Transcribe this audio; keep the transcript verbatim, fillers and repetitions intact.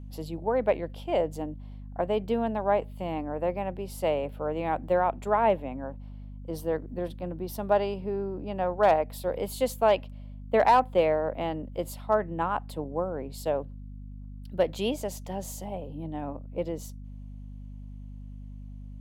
says you worry about your kids and are they doing the right thing? Are they going to be safe? Or you know, they're out driving? Or is there there's going to be somebody who, you know, wrecks? Or it's just like they're out there and it's hard not to worry. So, but Jesus does say, you know, it is